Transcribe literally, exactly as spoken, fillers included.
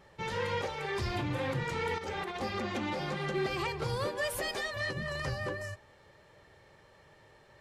महबूब सनम